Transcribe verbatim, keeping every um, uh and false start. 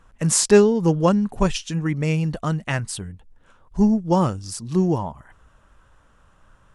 And still the one question remained unanswered. Who was Luar?